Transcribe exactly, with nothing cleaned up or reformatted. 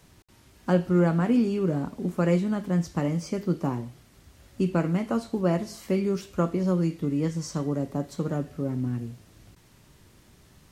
El programari lliure ofereix una transparència total i permet als governs fer llurs pròpies auditories de seguretat sobre el programari.